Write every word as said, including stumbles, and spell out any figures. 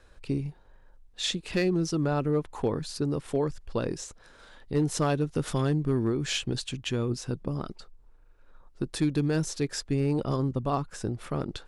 She came as a matter of course in the fourth place, inside of the fine barouche Mister Joes had bought, the two domestics being on the box in front.